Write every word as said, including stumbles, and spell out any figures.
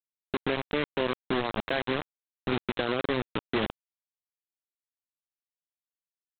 por su antaño visitador de instrucción.